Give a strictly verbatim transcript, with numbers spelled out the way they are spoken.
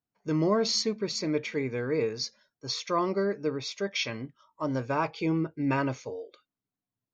The more supersymmetry there is, the stronger the restriction on the vacuum manifold.